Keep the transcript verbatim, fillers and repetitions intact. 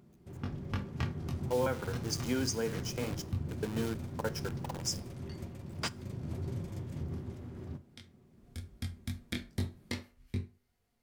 However, his views later changed with the new departure policy.